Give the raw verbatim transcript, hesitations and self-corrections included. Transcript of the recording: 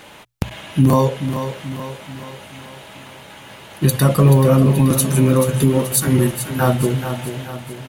No, no, no, no, no. Está colaborando con nuestro primer objetivo: sanguinado.